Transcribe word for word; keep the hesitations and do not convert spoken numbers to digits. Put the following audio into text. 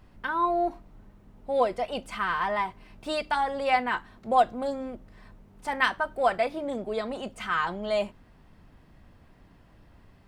เอาโหยจะอิจฉาอะไรทีตอนเรียนอ่ะบทมึงชนะประกวดได้ที่หนึ่งกูยังไม่อิจฉามึงเลย